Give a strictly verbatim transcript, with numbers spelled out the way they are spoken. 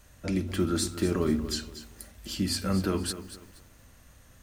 to the steroids. He's under